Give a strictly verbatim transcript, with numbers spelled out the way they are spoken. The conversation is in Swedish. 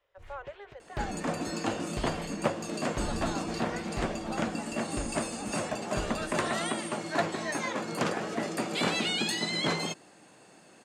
Fördelen med det.